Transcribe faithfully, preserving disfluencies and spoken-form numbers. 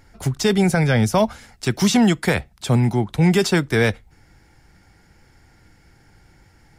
국제빙상장에서 제구십육 회 전국 동계체육대회